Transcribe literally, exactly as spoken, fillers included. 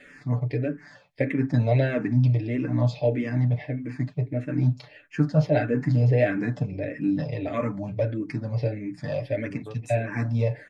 نروح كده. فكرة إن أنا بنيجي بالليل أنا وأصحابي، يعني بنحب فكرة مثلا إيه، شفت مثلا عادات اللي هي زي عادات ال- ال- العرب والبدو كده، مثلا في, في أماكن كده بالظبط. هادية.